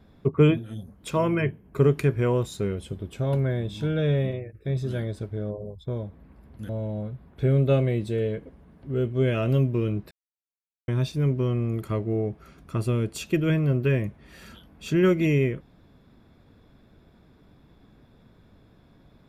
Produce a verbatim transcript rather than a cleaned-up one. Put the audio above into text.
그 음, 처음에 그렇게 배웠어요. 저도 처음에 음, 실내 네, 테니스장에서 배워서 네, 어, 배운 다음에 이제 외부에 아는 분 하시는 분 가고 가서 치기도 했는데 실력이